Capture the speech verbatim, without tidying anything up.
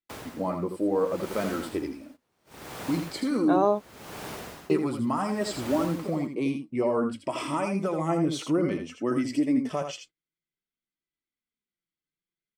one before a defender's hitting him. Week two, oh. it was minus one point eight yards behind the line of scrimmage where he's getting touched